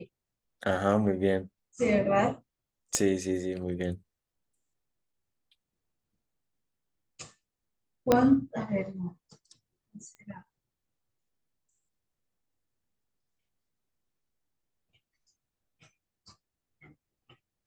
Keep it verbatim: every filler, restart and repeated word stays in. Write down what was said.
Ajá, muy bien. Sí, ¿verdad? Sí, sí, sí, muy bien. ¿Cuántas? A ver, no, será?